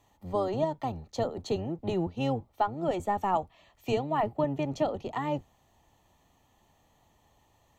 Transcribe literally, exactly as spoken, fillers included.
với cảnh chợ chính đìu hiu, vắng người ra vào. Phía ngoài khuôn viên chợ thì ai